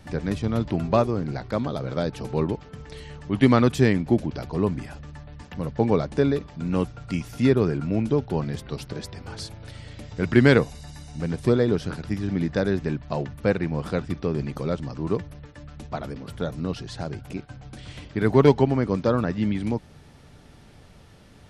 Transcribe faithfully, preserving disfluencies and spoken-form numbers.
International tumbado en la cama, la verdad, hecho polvo. Última noche en Cúcuta, Colombia. Bueno, pongo la tele, noticiero del mundo con estos tres temas. El primero, Venezuela y los ejercicios militares del paupérrimo ejército de Nicolás Maduro, para demostrar no se sabe qué. Y recuerdo cómo me contaron allí mismo